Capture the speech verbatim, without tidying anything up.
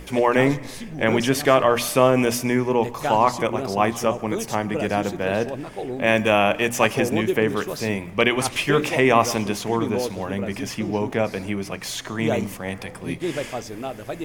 morning, and we just got our son this new little clock that like lights up when it's time to get out of bed, and uh, it's like his new favorite thing. But it was pure chaos and disorder this morning because he woke up and he was like screaming frantically.